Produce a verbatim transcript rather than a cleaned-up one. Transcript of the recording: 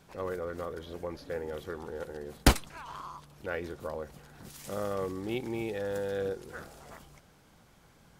Oh wait, no, they're not. There's just one standing. I was hurting. Yeah, there he is. Nah, he's a crawler. Um, meet me at